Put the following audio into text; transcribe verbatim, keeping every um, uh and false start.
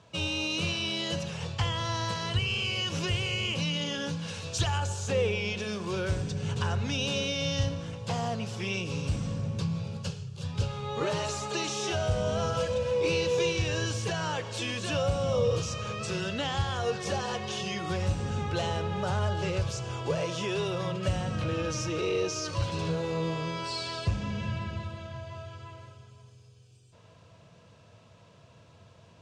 And even just say the word, I mean anything. Rest assured, if you start to doze, turn out tuck you in, blend my lips where your necklace is close.